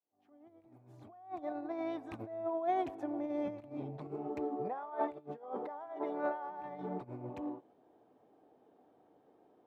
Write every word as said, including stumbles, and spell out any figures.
Swinging leaves as they wave to me. Now I need your guiding light.